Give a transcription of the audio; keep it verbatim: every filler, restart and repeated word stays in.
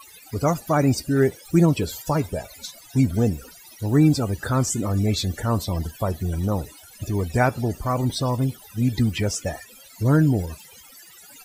With our fighting spirit, we don't just fight battles, we win them. Marines are the constant our nation counts on to fight the unknown. And through adaptable problem solving, we do just that. Learn more